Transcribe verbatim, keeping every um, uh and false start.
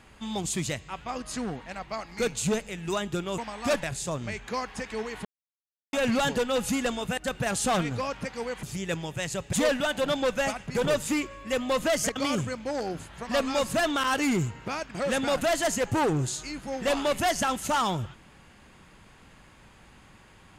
mon sujet. About you and about me. Que Dieu éloigne de nos personnes. May God take away from Dieu éloigne de nos vies les mauvaises personnes. May God take away from vie les mauvaises personnes. Dieu éloigne de nos mauvais, de nos vies les mauvais amis, les mauvais maris, les mauvaises épouses, les mauvais enfants.